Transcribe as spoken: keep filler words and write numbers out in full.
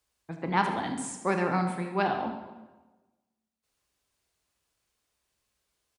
of benevolence or their own free will.